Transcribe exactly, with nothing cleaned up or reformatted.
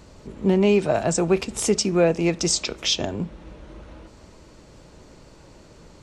Nineveh as a wicked city worthy of destruction.